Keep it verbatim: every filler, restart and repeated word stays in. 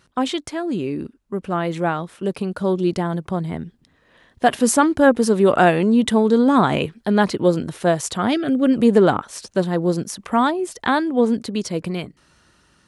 "I should tell you," replies Ralph, looking coldly down upon him, "that for some purpose of your own you told a lie, and that it wasn't the first time and wouldn't be the last, that I wasn't surprised and wasn't to be taken in."